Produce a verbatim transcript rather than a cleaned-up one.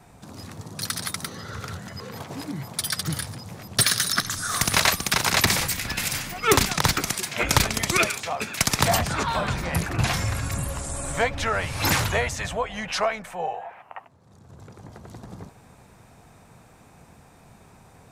Gas is closing in. Victory! This is what you trained for.